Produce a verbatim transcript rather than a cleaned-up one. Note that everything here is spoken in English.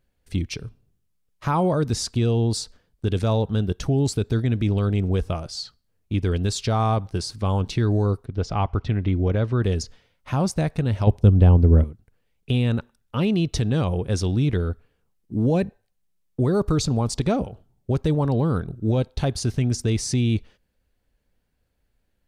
future? How are the skills, the development, the tools that they're going to be learning with us, either in this job, this volunteer work, this opportunity, whatever it is, how's that going to help them down the road? And I need to know as a leader what, where a person wants to go, what they want to learn, what types of things they see